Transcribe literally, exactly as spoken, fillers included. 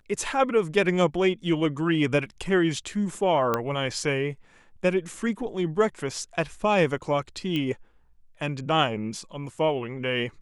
its habit of getting up late, you'll agree that it carries too far when I say that it frequently breakfasts at five o'clock tea, and dines on the following day.